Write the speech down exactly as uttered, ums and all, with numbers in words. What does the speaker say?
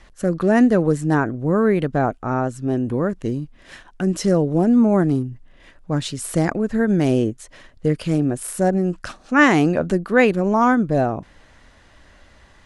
So Glenda was not worried about Ozma and Dorothy until one morning, while she sat with her maids, there came a sudden clang of the great alarm bell.